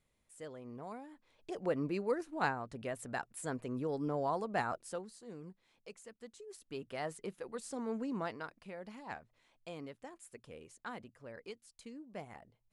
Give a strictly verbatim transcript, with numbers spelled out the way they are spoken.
Silly Nora, it wouldn't be worthwhile to guess about something you'll know all about so soon, except that you speak as if it were someone we might not care to have. And if that's the case, I declare it's too bad.